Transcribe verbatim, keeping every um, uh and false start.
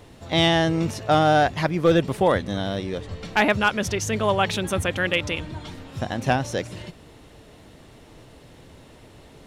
And uh, have you voted before in the U S? I have not missed a single election since I turned eighteen. Fantastic.